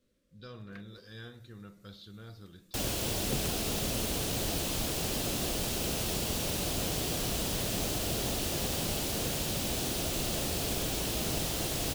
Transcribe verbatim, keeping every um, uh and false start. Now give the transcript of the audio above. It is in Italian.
Donnell è anche un appassionato lettore.